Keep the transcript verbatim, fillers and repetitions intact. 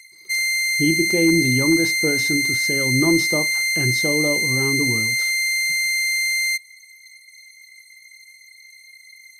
He became the youngest person to sail non-stop and solo around the world.